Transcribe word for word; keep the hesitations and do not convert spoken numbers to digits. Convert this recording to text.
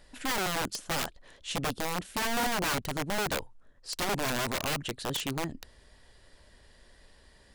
After a moment's thought, she began feeling her way to the window, stumbling over objects as she went.